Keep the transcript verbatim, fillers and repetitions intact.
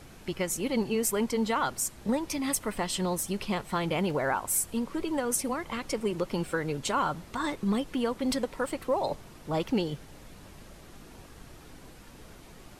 Because you didn't use LinkedIn Jobs. LinkedIn has professionals you can't find anywhere else, including those who aren't actively looking for a new job, but might be open to the perfect role, like me.